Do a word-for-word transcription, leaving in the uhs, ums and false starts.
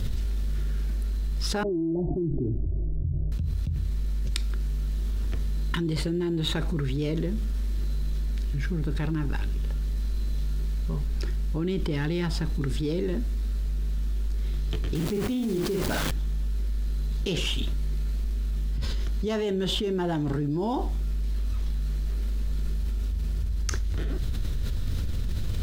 Andessinando-se a Curviel, jour de carnaval. Bon. On était allé à sa Courvielle et Pépine n'était pas. Et chi. Il y avait monsieur et madame Rumeau.